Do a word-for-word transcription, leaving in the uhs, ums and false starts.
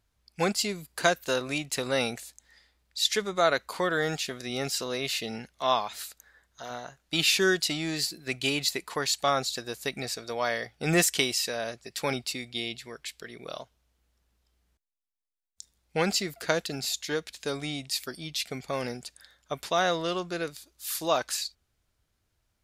Once you've cut the lead to length, strip about a quarter inch of the insulation off. Uh, be sure to use the gauge that corresponds to the thickness of the wire. In this case, uh, the twenty-two gauge works pretty well. Once you've cut and stripped the leads for each component, apply a little bit of flux